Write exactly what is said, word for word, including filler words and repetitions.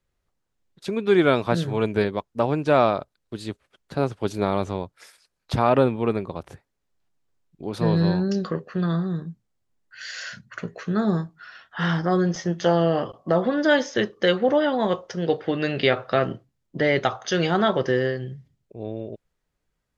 친구들이랑 같이 응. 보는데 막 나 혼자 굳이 찾아서 보지는 않아서 잘은 모르는 것 같아. 무서워서. 음, 그렇구나. 그렇구나. 아, 나는 진짜, 나 혼자 있을 때 호러 영화 같은 거 보는 게 약간 내 낙 중에 하나거든. 오,